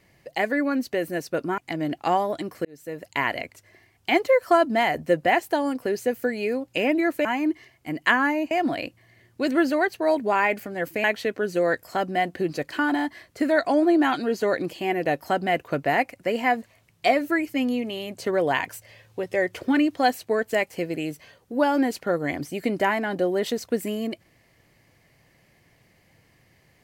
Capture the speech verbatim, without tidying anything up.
Everyone's business, but I am an all-inclusive addict. Enter Club Med, the best all-inclusive for you and your family and I family. With resorts worldwide, from their flagship resort, Club Med Punta Cana, to their only mountain resort in Canada, Club Med Quebec, they have everything you need to relax. With their twenty plus sports activities, wellness programs, you can dine on delicious cuisine.